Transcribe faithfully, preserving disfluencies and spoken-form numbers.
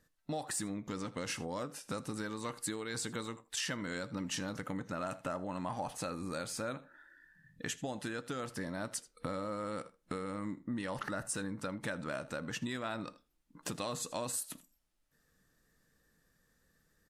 maximum közepes volt, tehát azért az akció részek azok semmi olyat nem csináltak, amit ne láttál volna már hatszázezerszer, és pont, hogy a történet ö, ö, miatt lett szerintem kedveltebb, és nyilván tehát az, azt